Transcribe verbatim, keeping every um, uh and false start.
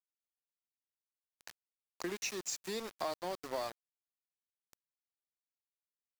включить фильм оно два